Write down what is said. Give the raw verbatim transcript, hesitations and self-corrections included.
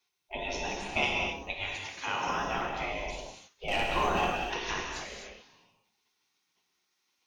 In his next game against the Carolina Hurricanes, he recorded a hat trick.